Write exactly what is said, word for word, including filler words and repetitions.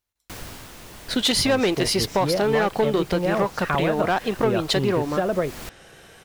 Successivamente si sposta nella condotta di Rocca Priora in provincia di Roma.